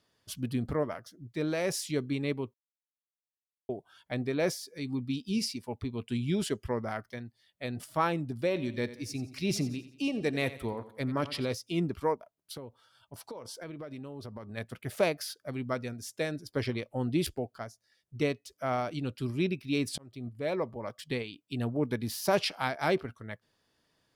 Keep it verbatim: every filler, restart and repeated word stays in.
between products, the less you're being able to, and the less it will be easy for people to use your product and and find the value that is increasingly in the network and much less in the product. So of course, everybody knows about network effects. Everybody understands, especially on this podcast, that uh, you know, to really create something valuable today in a world that is such hyper connected,